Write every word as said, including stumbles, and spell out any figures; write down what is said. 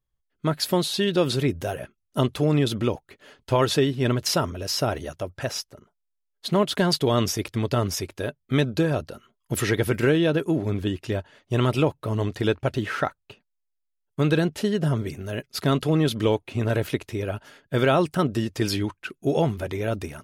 Max von Sydows riddare, Antonius Block, tar sig genom ett samhälle sargat av pesten. Snart ska han stå ansikte mot ansikte med döden och försöka fördröja det oundvikliga genom att locka honom till ett parti schack. Under den tid han vinner ska Antonius Block hinna reflektera över allt han dittills gjort och omvärdera det han